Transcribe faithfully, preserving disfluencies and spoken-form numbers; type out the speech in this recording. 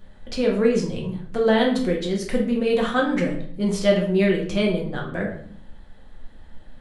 of reasoning, the land bridges could be made a hundred instead of merely ten in number.